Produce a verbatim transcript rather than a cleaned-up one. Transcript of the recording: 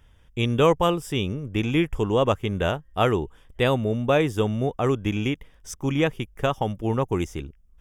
ইন্দৰপাল সিং দিল্লীৰ থলুৱা বাসিন্দা আৰু তেওঁ মুম্বাই, জম্মু আৰু দিল্লীত স্কুলীয়া শিক্ষা সম্পূৰ্ণ কৰিছিল।